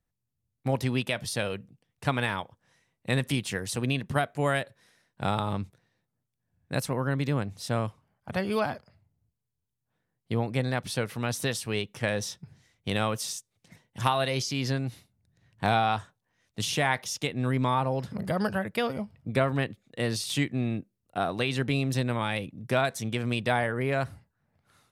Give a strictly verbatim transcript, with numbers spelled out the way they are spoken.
multi-week episode coming out in the future. So we need to prep for it. Um, that's what we're going to be doing. So I'll tell you what, you won't get an episode from us this week because, you know, it's holiday season. Uh, the shack's getting remodeled. The government tried to kill you. Government is shooting uh, laser beams into my guts and giving me diarrhea.